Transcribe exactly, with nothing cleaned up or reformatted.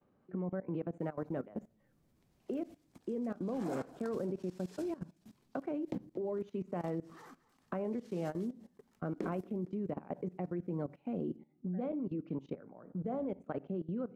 come over and give us an hour's notice. If in that moment Carol indicates like, oh yeah, okay, or she says, I understand, um, I can do that, is everything okay? Then you can share more. Then it's like, hey, you have